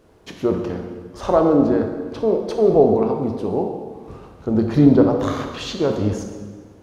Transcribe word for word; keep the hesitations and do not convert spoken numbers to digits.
십시오. 이렇게 사람은 이제 청, 청복을 하고 있죠. 그런데 그림자가 다 표시가 되어 있습니다.